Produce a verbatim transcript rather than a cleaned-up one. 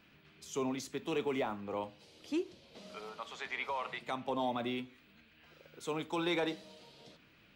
Sono l'ispettore Coliandro. Chi? Uh, non so se ti ricordi, Campo Nomadi. Sono il collega di...